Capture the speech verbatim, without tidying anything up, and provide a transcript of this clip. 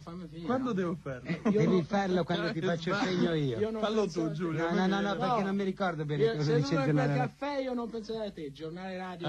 Quando devo farlo? Eh, Devi farlo quando ti faccio il segno io. io Fallo tu, Giulio. No, no, no, no, perché no. non mi ricordo bene io, cosa dice il giornale. Se non è quel caffè io non penso a te, giornale radio.